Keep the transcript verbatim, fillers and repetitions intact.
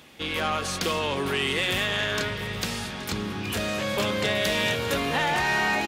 Your story ends. Forget the past.